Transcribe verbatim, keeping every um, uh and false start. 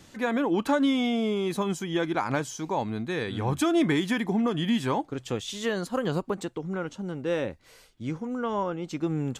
이렇게 하면 오타니 선수 이야기를 안 할 수가 없는데 음. 여전히 메이저리그 홈런 일 위죠. 그렇죠. 시즌 서른여섯 번째 또 홈런을 쳤는데 이 홈런이 지금